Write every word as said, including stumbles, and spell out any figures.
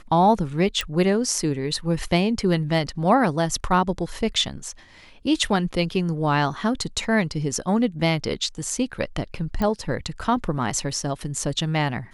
All the rich widow's suitors were fain to invent more or less probable fictions, each one thinking the while how to turn to his own advantage the secret that compelled her to compromise herself in such a manner.